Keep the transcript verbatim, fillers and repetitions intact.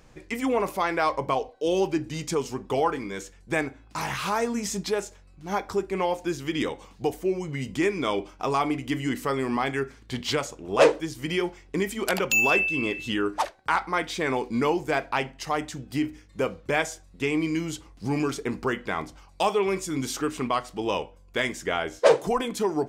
If you want to find out about all the details regarding this, then I highly suggest not clicking off this video. Before we begin though, allow me to give you a friendly reminder to just like this video, and if you end up liking it here at my channel, know that I try to give the best gaming news, rumors, and breakdowns. Other links in the description box below. Thanks, guys. According to